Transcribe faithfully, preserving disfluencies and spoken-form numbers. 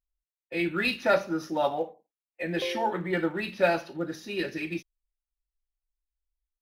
a retest of this level, and the short would be of the retest with a C as A B C.